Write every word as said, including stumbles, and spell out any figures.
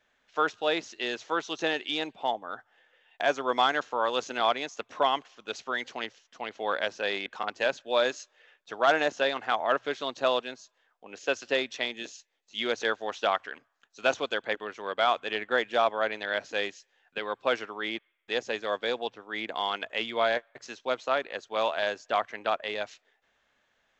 First place is First Lieutenant Ian Palmer. As a reminder for our listening audience, the prompt for the Spring twenty twenty-four essay contest was to write an essay on how artificial intelligence will necessitate changes to U S Air Force doctrine. So that's what their papers were about. They did a great job of writing their essays. They were a pleasure to read. The essays are available to read on A U I X's website as well as doctrine dot A F